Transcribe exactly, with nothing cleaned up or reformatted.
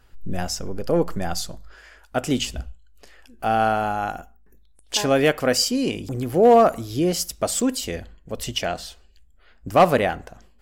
Мясо. Вы готовы к мясу? Отлично. А, человек в России, у него есть, по сути, вот сейчас два варианта.